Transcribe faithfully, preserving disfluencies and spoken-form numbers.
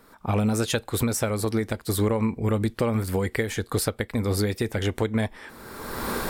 ale na začiatku sme sa rozhodli takto z úrom urobiť to len v dvojke, všetko sa pekne dozviete, takže poďme